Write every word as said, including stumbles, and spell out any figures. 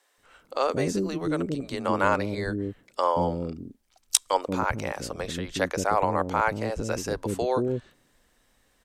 uh, basically, we're going to be getting on out of here um, on the podcast. So make sure you check us out on our podcast, as I said before.